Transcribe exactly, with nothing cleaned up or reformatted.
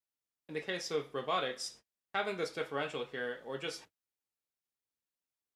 In the case of robotics, having this differential here, or just